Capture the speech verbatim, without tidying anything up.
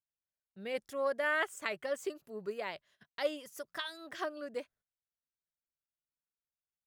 ꯃꯦꯇ꯭ꯔꯣꯗ ꯁꯥꯏꯀꯜꯁꯤꯡ ꯄꯨꯕ ꯌꯥꯏ꯫ ꯑꯩ ꯁꯨꯛꯈꯪ ꯈꯪꯂꯨꯗꯦ꯫